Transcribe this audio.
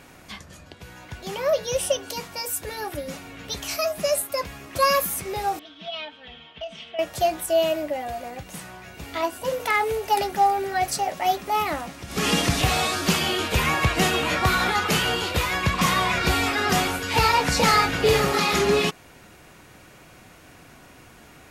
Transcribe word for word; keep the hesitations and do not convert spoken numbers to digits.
You know, you should get this movie because it's the best movie ever. It's for kids and grown-ups. I think I'm gonna go and watch it right now.